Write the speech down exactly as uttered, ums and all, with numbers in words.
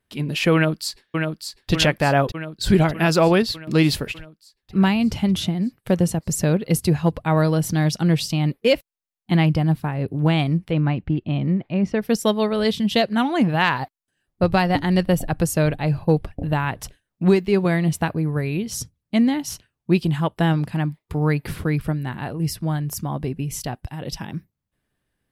in the show notes, notes to check that out. Sweetheart, as always, ladies first. My intention for this episode is to help our listeners understand if and identify when they might be in a surface level relationship. Not only that, but by the end of this episode, I hope that with the awareness that we raise in this, we can help them kind of break free from that, at least one small baby step at a time.